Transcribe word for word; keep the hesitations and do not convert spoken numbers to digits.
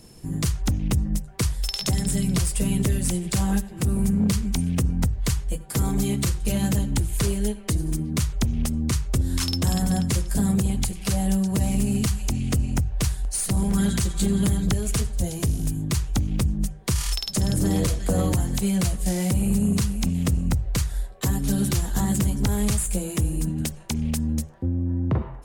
Dancing with strangers in dark rooms. They come here together to feel it too. I love to come here to get away. So much to do and bills to pay. Just let it go and feel it fade. I close my eyes, make my escape.